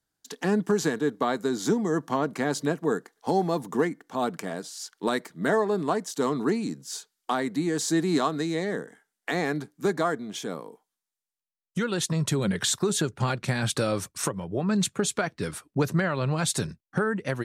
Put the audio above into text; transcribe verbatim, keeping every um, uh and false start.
And presented by the Zoomer Podcast Network, home of great podcasts like Marilyn Lightstone Reads, Idea City on the Air, and The Garden Show. You're listening to an exclusive podcast of From a Woman's Perspective with Marilyn Weston, heard every